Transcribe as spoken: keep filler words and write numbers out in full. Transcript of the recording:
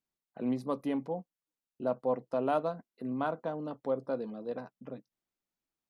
Al mismo tiempo, la portalada enmarca una puerta de madera recta.